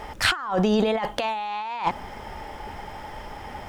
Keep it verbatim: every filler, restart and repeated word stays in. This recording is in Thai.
ข่าวดีเลยล่ะแก